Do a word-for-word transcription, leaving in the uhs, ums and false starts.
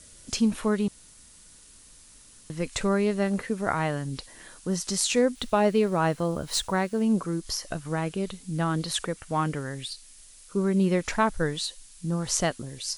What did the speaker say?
eighteen forty, the Victoria Vancouver Island was disturbed by the arrival of straggling groups of ragged, nondescript wanderers, who were neither trappers nor settlers.